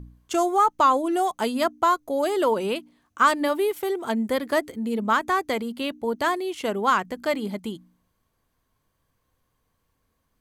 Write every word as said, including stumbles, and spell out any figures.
ચૌવા Paulo Ayyappa કોએલ્હોએ આ નવી film અંતર્ગત નિર્માતા તરીકે પોતાની શરૂઆત કરી હતી.